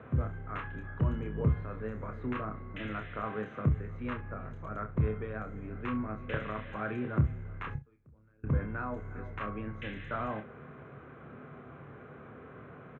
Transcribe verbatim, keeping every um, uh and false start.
Aquí con mi bolsa de basura en la cabeza se sienta, para que veas mis rimas de raparida. Estoy con el venado que está bien sentado.